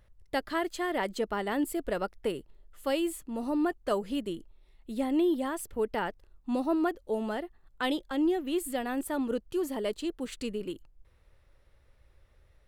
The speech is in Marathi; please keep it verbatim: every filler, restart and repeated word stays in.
तखारच्या राज्यपालांचे प्रवक्ते फैज मोहम्मद तौहिदी ह्यांनी ह्या स्फोटात मोहम्मद ओमर आणि अन्य वीस जणांचा मृत्यू झाल्याची पुष्टी दिली.